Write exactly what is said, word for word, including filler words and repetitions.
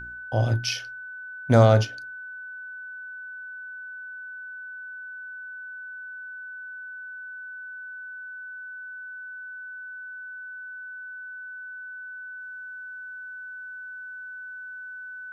Ağaç. Ne ağacı?